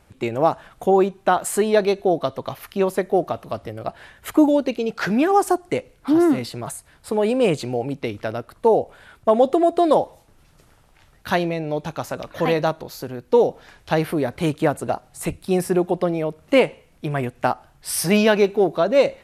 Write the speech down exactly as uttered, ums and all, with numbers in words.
っていうのはこういった吸い上げ効果とか吹き寄せ効果とかっていうのが複合的に組み合わさって発生します。うん、そのイメージも見ていただくと、もともとの海面の高さがこれだとすると、はい、台風や低気圧が接近することによって今言った吸い上げ効果で